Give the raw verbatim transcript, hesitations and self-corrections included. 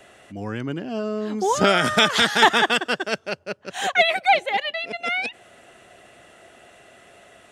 More M and M's. Are you guys editing tonight?